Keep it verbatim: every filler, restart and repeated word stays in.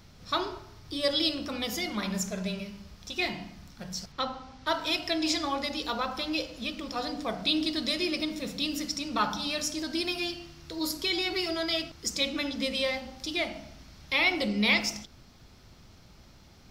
हम yearly income में से माइनस कर देंगे, ठीक है। अच्छा, अब अब एक कंडीशन और दे दी। अब आप कहेंगे ये टू थाउजेंड फोर्टीन की तो दे दी, लेकिन फिफ्टीन सिक्सटीन बाकी ईयर्स की तो दी नहीं गई, तो उसके लिए भी उन्होंने एक स्टेटमेंट दे दिया है, ठीक है। And next